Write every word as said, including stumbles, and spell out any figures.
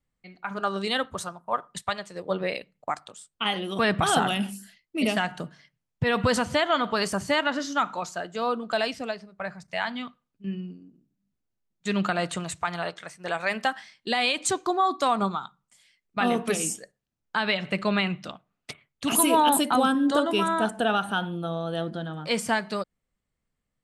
has donado dinero, pues a lo mejor España te devuelve cuartos. Algo. Puede pasar. Ah, bueno. Mira. Exacto. Pero puedes hacerlo o no puedes hacerlo, eso es una cosa. Yo nunca la hice, la hizo mi pareja este año. Yo nunca la he hecho en España, la declaración de la renta. La he hecho como autónoma. Vale, okay. Pues, a ver, te comento. ¿Tú ¿Hace, como ¿hace cuánto autónoma... que estás trabajando de autónoma? Exacto.